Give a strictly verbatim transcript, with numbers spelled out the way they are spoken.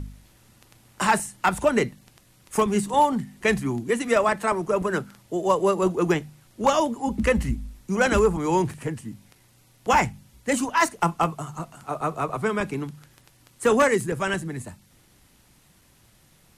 has absconded from his own country. Yes, if you are travel well country, you run away from your own country. Why? They should ask a, a, a, a, a, a, a, a, so where is the finance minister?